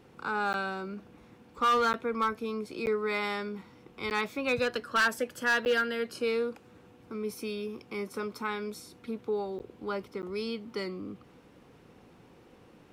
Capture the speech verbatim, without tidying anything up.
um, claw leopard markings, ear rim, and I think I got the classic tabby on there too. Let me see. And sometimes people like to read, then